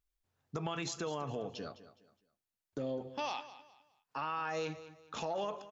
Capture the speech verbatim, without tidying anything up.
The money's still on hold, Joe. So huh. I call up